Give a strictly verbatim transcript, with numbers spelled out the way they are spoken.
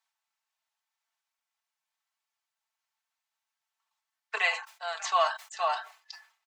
그래, 어, 좋아, 좋아.